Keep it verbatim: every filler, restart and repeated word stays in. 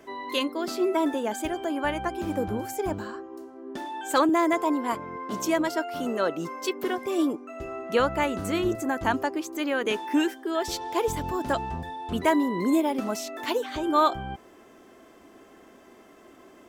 健康診断で痩せろと言われたけれどどうすれば？そんなあなたには一山食品のリッチプロテイン、業界随一のタンパク質量で空腹をしっかりサポート、ビタミンミネラルもしっかり配合。